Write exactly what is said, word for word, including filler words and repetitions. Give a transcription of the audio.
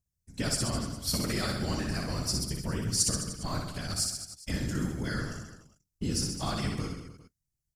guest on, somebody I've wanted to have on since before I even started the podcast, Andrew Werlin. He is an audiobook